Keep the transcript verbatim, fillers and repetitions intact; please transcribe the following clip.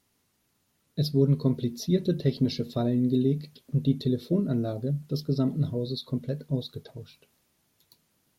Es wurden komplizierte technische Fallen gelegt und die Telefonanlage des gesamten Hauses komplett ausgetauscht.